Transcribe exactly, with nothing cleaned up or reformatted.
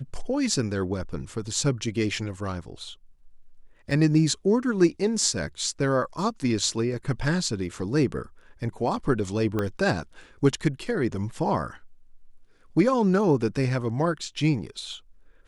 poison their weapon for the subjugation of rivals. And in these orderly insects there are obviously a capacity for labor, and cooperative labor at that, which could carry them far. We all know that they have a Marx genius.